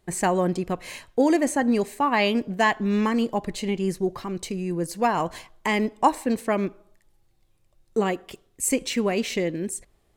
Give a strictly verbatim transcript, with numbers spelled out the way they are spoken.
sell on Depop, all of a sudden you'll find that money opportunities will come to you as well. And often from like situations